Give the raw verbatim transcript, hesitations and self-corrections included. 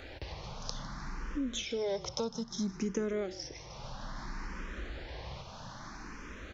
Джой, кто такие пидорасы?